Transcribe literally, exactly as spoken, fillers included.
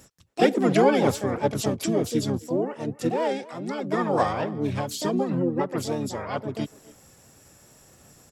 Thank you for joining us for episode two of season four, and today, I'm not gonna lie, we have someone who represents our application.